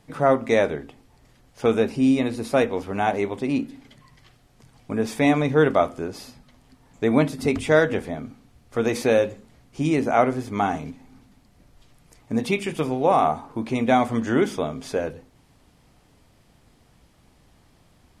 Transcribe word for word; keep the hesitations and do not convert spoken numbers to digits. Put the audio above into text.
The crowd gathered, so that he and his disciples were not able to eat. When his family heard about this, they went to take charge of him, for they said, "He is out of his mind." And the teachers of the law, who came down from Jerusalem, said,